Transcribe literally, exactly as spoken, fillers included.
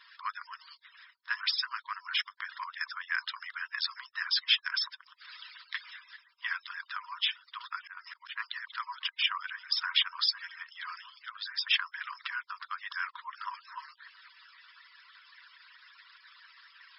پادمانی در سه مکان مشکوک به فعالیت‌های اتمی و نظامی دست کشیده است. یلدا ابتهاج، دختر هوشنگ ابتهاج، شاعره سرشناس ایرانی، روز سه‌شنبه اعلام کرد دادگاهی در کلن آلمان